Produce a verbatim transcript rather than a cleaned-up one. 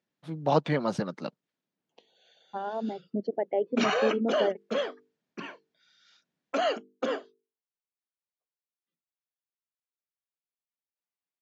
बहुत फेमस है मतलब। हाँ, मैं मुझे पता है कि मसूरी में बर